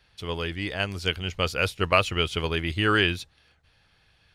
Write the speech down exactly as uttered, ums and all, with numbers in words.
Yosef Alevi and L'Zech Nishmas Esther Bas Rabbi Yosef Alevi. Here is